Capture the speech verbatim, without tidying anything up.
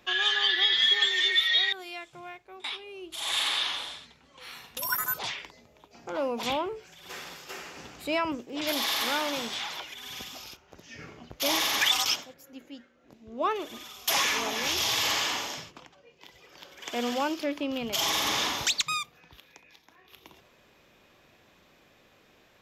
Oh, no, no, don't kill me this early, Echo Echo, please. Hello, everyone. See, I'm even drowning. Okay, let's defeat one dragon in one thirty minutes.